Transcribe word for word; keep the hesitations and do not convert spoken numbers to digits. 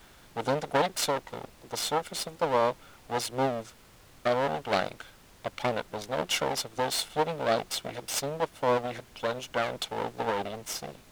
Within the great circle, the surface of the well was smooth, emerald blank. Upon it was no trace of those flitting lights we had seen before we had plunged down toward the radiant sea.